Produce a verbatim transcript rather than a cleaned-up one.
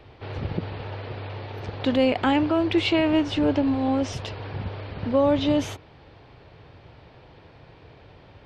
Today I am going to share with you the most gorgeous